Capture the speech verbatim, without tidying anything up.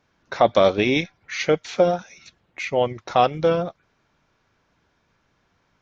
Kabarett-Schöpfer John Kander